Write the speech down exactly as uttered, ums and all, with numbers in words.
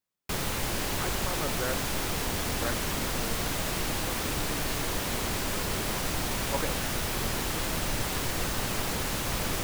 I try my best to direct people. Okay.